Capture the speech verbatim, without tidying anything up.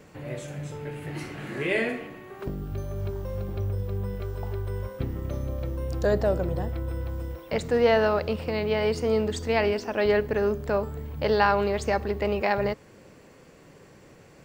Eso es, perfecto. Muy bien. ¿Dónde tengo que mirar? He estudiado Ingeniería de Diseño Industrial y Desarrollo del Producto en la Universidad Politécnica de Valencia.